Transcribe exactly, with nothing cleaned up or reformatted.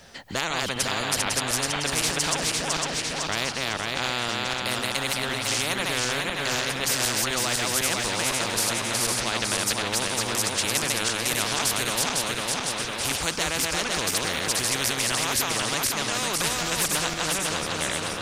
That oftentimes happens in the patient's home, right? Yeah, right. Um, and, and if you're a janitor, uh, and this is a real life example of a student who applied to Mammadal and was a janitor in a hospital, he put that as a medical experience because he was in a hospital. Like, no, no, that's not medical experience.